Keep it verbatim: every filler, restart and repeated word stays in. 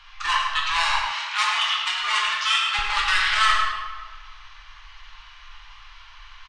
Got the job. How is it the boy can take look like a hat?